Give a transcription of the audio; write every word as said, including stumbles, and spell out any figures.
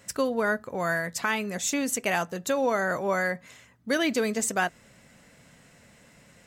schoolwork or tying their shoes to get out the door or really doing just about